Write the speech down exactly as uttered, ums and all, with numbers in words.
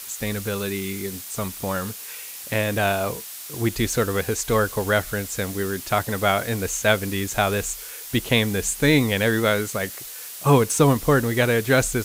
sustainability in some form. And uh, we do sort of a historical reference, and we were talking about in the seventies how this became this thing, and everybody was like, oh, it's so important, we got to address this